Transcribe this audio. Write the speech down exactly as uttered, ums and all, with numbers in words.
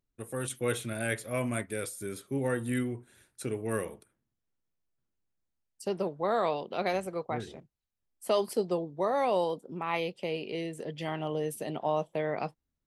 The first question I ask all my guests is, who are you to the world? To the world. Okay, that's a good Hey. question. So to the world, Maya K is a journalist, an author, a